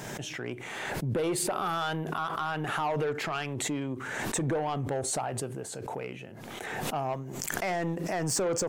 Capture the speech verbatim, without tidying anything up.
ministry based on on how they're trying to to go on both sides of this equation, um, and and so it's a